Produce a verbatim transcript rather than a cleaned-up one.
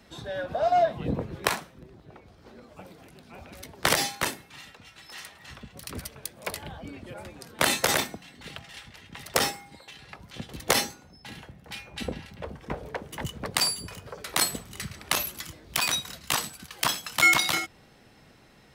Stand by.